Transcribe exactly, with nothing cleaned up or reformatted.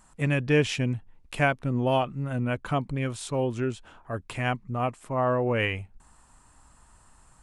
In addition, Captain Lawton and a company of soldiers are camped not far away.